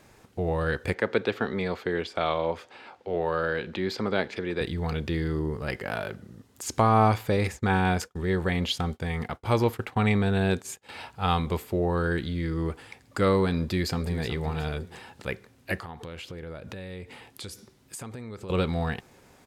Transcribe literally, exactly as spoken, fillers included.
or pick up a different meal for yourself, or do some other activity that you want to do, like a spa, face mask, rearrange something, a puzzle for twenty minutes um, before you go and do something do that something you want to like accomplish later that day. Just something with a little bit more